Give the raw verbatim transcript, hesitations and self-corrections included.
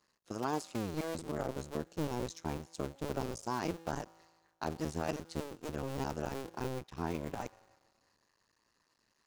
for the last few years where I was working, I was trying to sort of do it on the side, but I've decided to, you know, now that I'm, I'm retired, I